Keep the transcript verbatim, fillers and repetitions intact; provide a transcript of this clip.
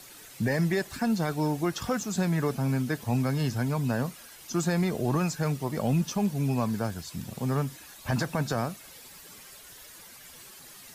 냄비에 탄 자국을 철수세미로 닦는데 건강에 이상이 없나요? 수세미 옳은 사용법이 엄청 궁금합니다 하셨습니다. 오늘은 반짝반짝